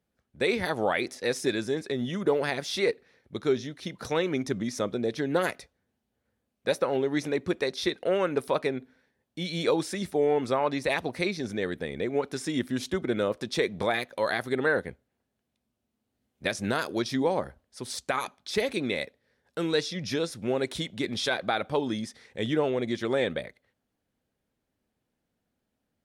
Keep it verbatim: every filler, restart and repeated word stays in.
They have rights as citizens, and you don't have shit because you keep claiming to be something that you're not. That's the only reason they put that shit on the fucking E E O C forms, all these applications and everything. They want to see if you're stupid enough to check black or African American. That's not what you are. So stop checking that unless you just want to keep getting shot by the police and you don't want to get your land back.